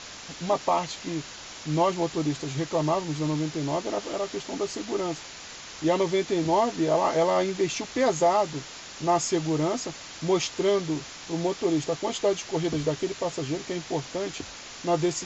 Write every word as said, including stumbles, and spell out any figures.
Uma parte que nós motoristas reclamávamos da noventa e nove era, era a questão da segurança. E a noventa e nove, ela, ela investiu pesado na segurança, mostrando para o motorista a quantidade de corridas daquele passageiro, que é importante na decisão